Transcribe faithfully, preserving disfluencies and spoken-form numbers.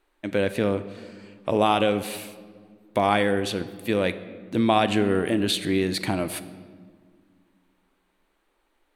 But I feel a lot of buyers or feel like the modular industry is kind of